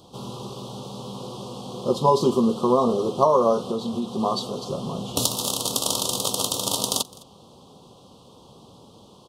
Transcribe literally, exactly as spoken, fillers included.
That's mostly from the Corona. The PowerArc doesn't heat the MOSFETs that much.